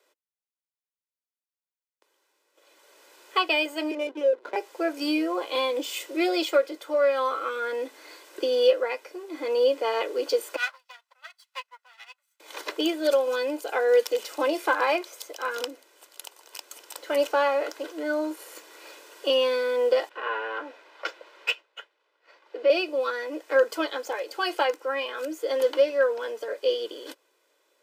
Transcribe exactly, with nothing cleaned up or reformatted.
Hi guys, I'm going to do a quick review and sh really short tutorial on the raccoon honey that we just got. We got the much bigger bags. These little ones are the twenty-fives, um, twenty-five I think mils, and uh, the big one, or twenty, I'm sorry, twenty-five grams, and the bigger ones are eighty.